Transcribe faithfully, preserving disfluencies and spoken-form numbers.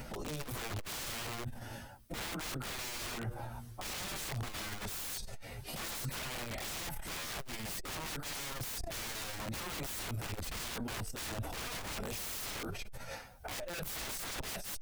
leave again, murder guard, arms, he's going after these immigrants and doing something terrible to them on his search. It's just